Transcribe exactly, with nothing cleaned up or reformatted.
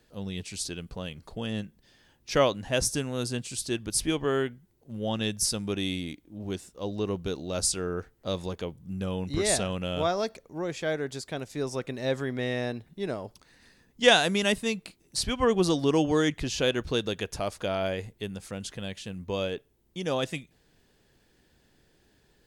only interested in playing Quint. Charlton Heston was interested, but Spielberg wanted somebody with a little bit lesser of like a known persona. Yeah. Well, I like Roy Scheider. Just kind of feels like an everyman, you know. Yeah, I mean, I think Spielberg was a little worried because Scheider played like a tough guy in The French Connection, but you know, I think